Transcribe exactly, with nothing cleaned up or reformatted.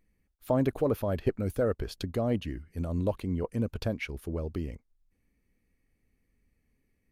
Find a qualified hypnotherapist to guide you in unlocking your inner potential for well-being.